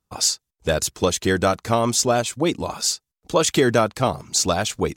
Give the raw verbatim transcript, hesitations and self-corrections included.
That's plushcare.com slash weight loss. plushcare.com slash weight